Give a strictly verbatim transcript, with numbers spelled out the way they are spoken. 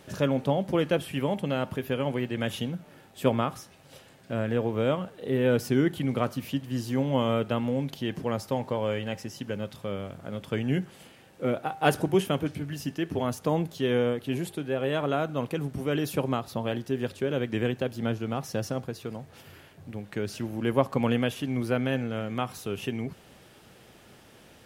très longtemps. Pour l'étape suivante, on a préféré envoyer des machines sur Mars, euh, les rovers, et euh, c'est eux qui nous gratifient de vision euh, d'un monde qui est pour l'instant encore euh, inaccessible à notre, euh, à notre œil nu. Euh, à, à ce propos, je fais un peu de publicité pour un stand qui est, euh, qui est juste derrière, là, dans lequel vous pouvez aller sur Mars, en réalité virtuelle, avec des véritables images de Mars. C'est assez impressionnant. Donc, euh, si vous voulez voir comment les machines nous amènent euh, Mars chez nous,